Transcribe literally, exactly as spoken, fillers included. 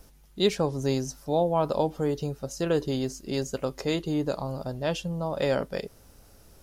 Each of these forward operating facilities is located on a national airbase.